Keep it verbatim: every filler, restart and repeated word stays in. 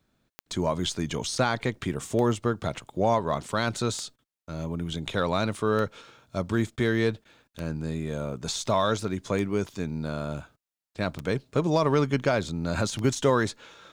to obviously Joe Sakic, Peter Forsberg, Patrick Waugh, Rod Francis, uh, when he was in Carolina for a, a brief period, and the uh, the stars that he played with in uh, Tampa Bay. Played with a lot of really good guys and uh, has some good stories